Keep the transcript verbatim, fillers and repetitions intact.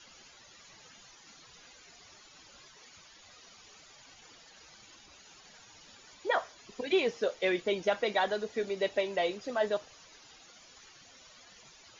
Não, por isso, eu entendi a pegada do filme independente, mas eu